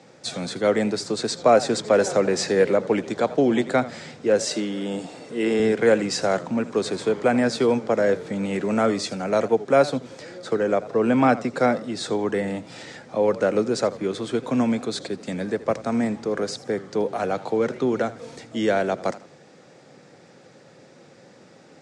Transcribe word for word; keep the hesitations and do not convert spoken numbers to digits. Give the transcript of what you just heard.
Sigue abriendo estos espacios para establecer la política pública y así eh, realizar como el proceso de planeación para definir una visión a largo plazo sobre la problemática y sobre abordar los desafíos socioeconómicos que tiene el departamento respecto a la cobertura y a la participación